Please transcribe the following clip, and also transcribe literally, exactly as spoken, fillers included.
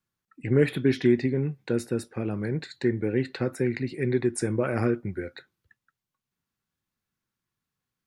Ich möchte bestätigen, dass das Parlament den Bericht tatsächlich Ende Dezember erhalten wird.